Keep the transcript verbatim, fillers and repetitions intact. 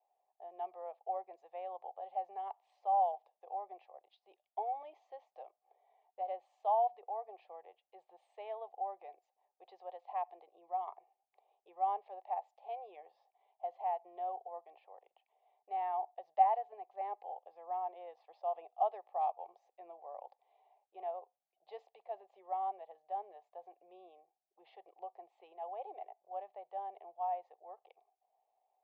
a number of organs available, but it has not solved the organ shortage. The only system that has solved the organ shortage is the sale of organs, which is what has happened in Iran. Iran, for the past ten years, has had no organ shortage. Now, as bad as an example as Iran is for solving other problems in the world, you know, just because it's Iran that has done this doesn't mean we shouldn't look and see, now wait a minute, what have they done and why is it working?